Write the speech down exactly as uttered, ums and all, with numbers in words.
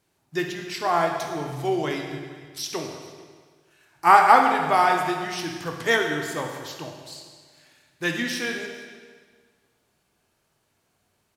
that you try to avoid storm. I, I would advise that you should prepare yourself for storms. That you should